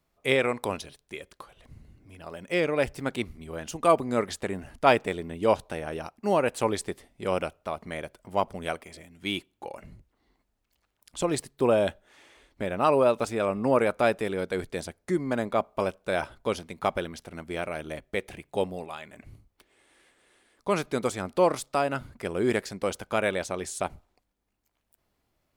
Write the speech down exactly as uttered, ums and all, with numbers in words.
Eeron konserttietkoille. Minä olen Eero Lehtimäki, Joensuun kaupunginorkesterin taiteellinen johtaja, ja nuoret solistit johdattavat meidät vapun jälkeiseen viikkoon. Solistit tulee meidän alueelta, siellä on nuoria taiteilijoita yhteensä kymmenen kappaletta, ja konsertin kapellimestarina vierailee Petri Komulainen. Konsertti on tosiaan torstaina kello yhdeksäntoista Karelia-salissa.